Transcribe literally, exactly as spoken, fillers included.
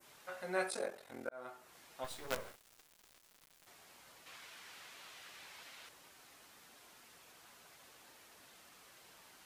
And that's it. And uh, I'll see you later.